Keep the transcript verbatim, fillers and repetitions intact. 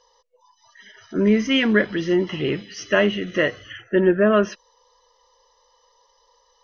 A museum representative stated that the novellas